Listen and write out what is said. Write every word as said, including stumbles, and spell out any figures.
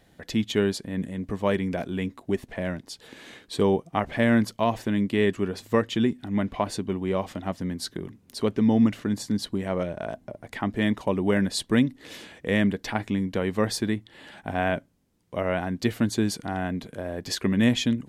our teachers in, in providing that link with parents. So our parents often engage with us virtually, and when possible we often have them in school. So at the moment, for instance, we have a, a, a campaign called Awareness Spring aimed at tackling diversity uh, or, and differences and uh, discrimination